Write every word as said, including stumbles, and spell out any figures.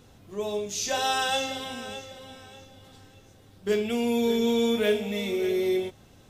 روشن به نور نیم